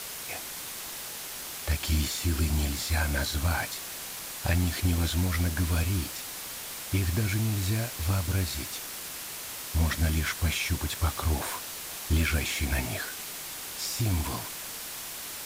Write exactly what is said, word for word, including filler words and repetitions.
Такие силы нельзя назвать, о них невозможно говорить, их даже нельзя вообразить. Можно лишь пощупать покров, лежащий на них, символ.